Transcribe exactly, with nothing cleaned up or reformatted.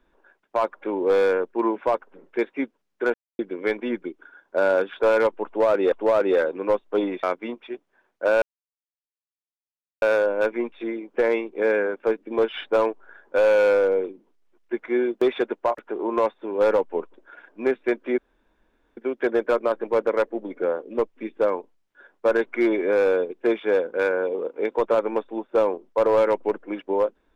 de facto, uh, por o facto de ter sido transferido, vendido a gestão aeroportuária atuária no nosso país à Vinci, uh, a Vinci tem uh, feito uma gestão uh, de que deixa de parte o nosso aeroporto. Nesse sentido, tendo entrado na Assembleia da República uma petição para que uh, seja uh, encontrada uma solução para o aeroporto de Lisboa,